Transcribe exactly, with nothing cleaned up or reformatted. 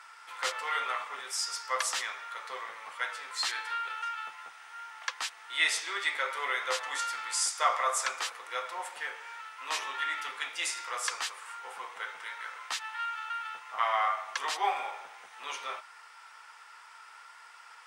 в которой находится спортсмен, которому мы хотим все это дать. Есть люди, которые, допустим, из ста процентов подготовки нужно уделить только десять процентов ОФП, к примеру. А другому нужно